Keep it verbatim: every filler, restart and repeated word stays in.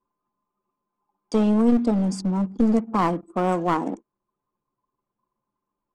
They went on a smoke in the pipe for a while.